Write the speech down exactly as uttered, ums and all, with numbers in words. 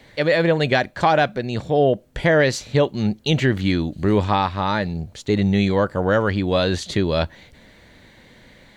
evidently got caught up in the whole Paris Hilton interview brouhaha and stayed in New York or wherever he was to uh,